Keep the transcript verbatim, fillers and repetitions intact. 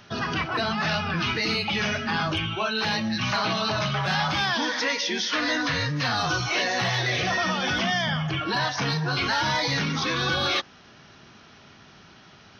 Come help me figure out what life is all about. Who takes you swimming with dolphins? Laughs with the lion too.